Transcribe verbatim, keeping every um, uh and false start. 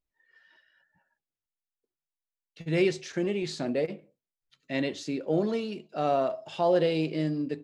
Today is Trinity Sunday, and it's the only uh, holiday in the